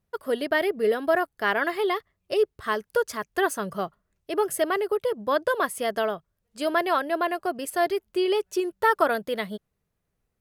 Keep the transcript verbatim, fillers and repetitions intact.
ଖୋଲିବାରେ ବିଳମ୍ବର କାରଣ ହେଲା ଏଇ ଫାଲ୍‌ତୁ ଛାତ୍ର ସଂଘ ଏବଂ ସେମାନେ ଗୋଟେ ବଦମାସିଆ ଦଳ, ଯେଉଁମାନେ ଅନ୍ୟମାନଙ୍କ ବିଷୟରେ ତିଳେ ଚିନ୍ତା କରନ୍ତି ନାହିଁ।